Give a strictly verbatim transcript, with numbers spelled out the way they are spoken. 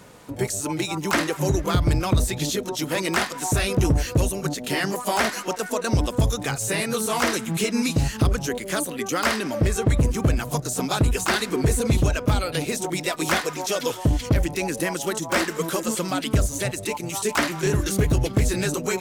Pictures of me and you in your photo album and all the secret shit with you hanging out with the same dude. Posing with your camera phone. What the fuck, that motherfucker got sandals on? Are you kidding me? I've been drinking, constantly drowning in my misery. And you been out fucking somebody that's not even missing me. What about all the history that we have with each other? Everything is damaged, way too bad to recover. Somebody else's head is dick and you sick and you little despicable piece and there's no way